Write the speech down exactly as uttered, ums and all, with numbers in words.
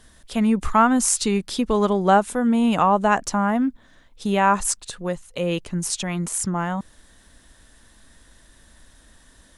"Can you promise to keep a little love for me all that time?" he asked with a constrained smile.